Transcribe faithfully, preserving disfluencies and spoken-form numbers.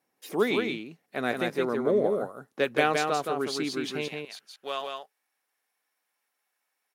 three, three and I and think, I think there, there were more, that bounced, that bounced off, off a receiver's, receiver's hands. hands. Well,